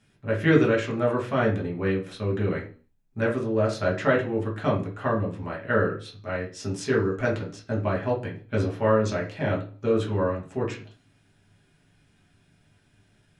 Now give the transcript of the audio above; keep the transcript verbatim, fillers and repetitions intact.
but I fear that I shall never find any way of so doing. Nevertheless, I try to overcome the karma of my errors by sincere repentance and by helping, as far as I can, those who are unfortunate.